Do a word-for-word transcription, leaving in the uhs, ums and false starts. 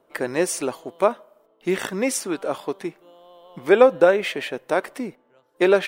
כנס לחופה, הכניסו את אחותי, ולא די ששתקתי, אלא